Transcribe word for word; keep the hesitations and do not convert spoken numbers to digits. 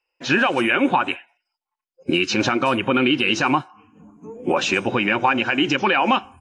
只让我圆滑点。你情商高，你不能理解一下吗？我学不会圆滑，你还理解不了吗？